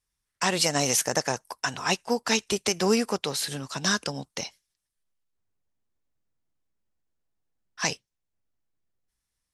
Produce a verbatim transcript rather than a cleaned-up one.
あるじゃないですか。だから、あの、愛好会って一体どういうことをするのかなと思って。はい。